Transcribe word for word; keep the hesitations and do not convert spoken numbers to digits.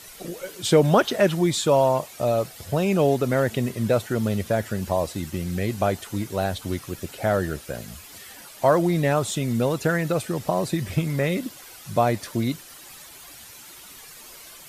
So much as we saw uh, plain old American industrial manufacturing policy being made by tweet last week with the carrier thing, are we now seeing military industrial policy being made by tweet?